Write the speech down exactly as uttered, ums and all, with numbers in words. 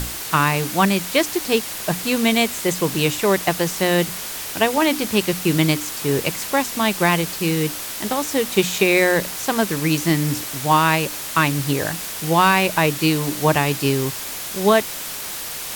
I wanted just to take a few minutes. This will be a short episode, but I wanted to take a few minutes to express my gratitude and also to share some of the reasons why I'm here, why I do what I do, what